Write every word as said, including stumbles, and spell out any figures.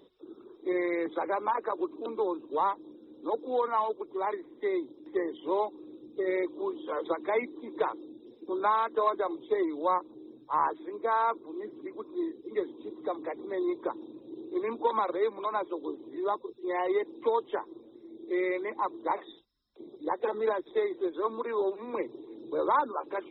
e, zvakanaka kuti undonzwa nokuonawo kuti vari sei, sezvo e, zvakaitika kuna Tawanda Muchehwa hazvingabvumidziri kuti zvinge zvichiitika mukati menyika. Ini mukoma Ray munonatsokuziva kuti nyaya yetocha e, neabduction yakamira sei, sezvo muriwo mumwe wevanhu